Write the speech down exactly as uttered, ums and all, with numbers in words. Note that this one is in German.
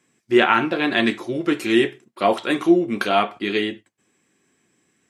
Wer anderen eine Grube gräbt, braucht ein Grubengrabgerät.